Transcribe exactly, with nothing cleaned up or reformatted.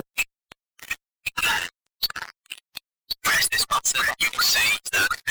Where's this button? You will see that